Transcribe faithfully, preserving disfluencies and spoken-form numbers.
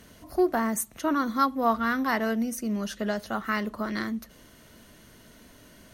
خوب است، چون آنها واقعا قرار نیست این مشکلات را حل کنند.